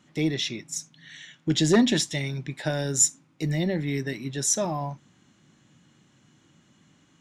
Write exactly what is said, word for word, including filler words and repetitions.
data sheets, which is interesting because in the interview that you just saw,